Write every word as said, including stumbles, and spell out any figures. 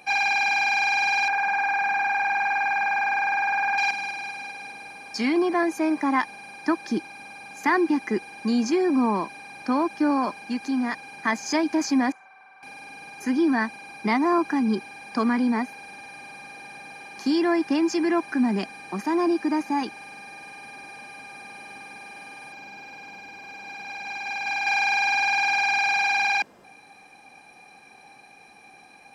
じゅうにばん線からときさんびゃくにじゅうごう東京行きが発車いたします。次は長岡に止まります。黄色い点字ブロックまでお下がりください。